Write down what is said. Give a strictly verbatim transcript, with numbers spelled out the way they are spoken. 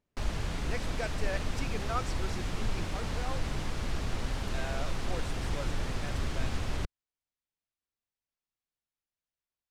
Next we got uh, Tegan Knox versus Indy Hartwell. Uh, of course, this was an enhancement match.